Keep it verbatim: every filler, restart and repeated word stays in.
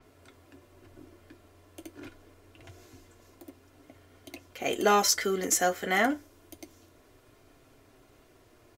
Okay, last coolant cell for now.